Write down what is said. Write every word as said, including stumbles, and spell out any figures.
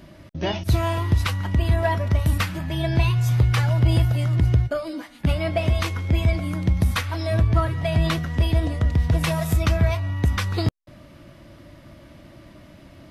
That's right, I'll be a rubber band, you'll be a match, I will be a fuse. Boom, painter baby, you could be the muse. I'm the reporter baby, you could be the news. Cause you're a cigarette.